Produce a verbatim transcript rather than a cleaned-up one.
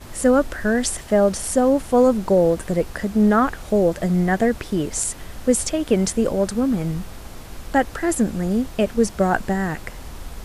So a purse filled so full of gold that it could not hold another piece was taken to the old woman, but presently it was brought back.